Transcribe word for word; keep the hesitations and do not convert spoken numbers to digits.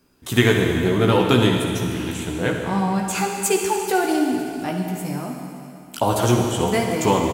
기대가 되는데 오늘은 어떤 얘기 좀 준비해 주셨나요? 어, 참치 통조림 많이 드세요? 아, 자주 먹죠. 네네. 좋아합니다.